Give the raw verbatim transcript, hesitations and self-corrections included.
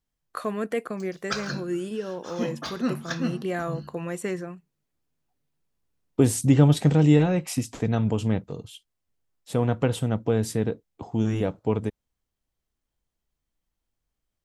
¿Cómo te conviertes en judío o es por tu familia o cómo es eso? Pues digamos que en realidad existen ambos métodos. O sea, una persona puede ser judía por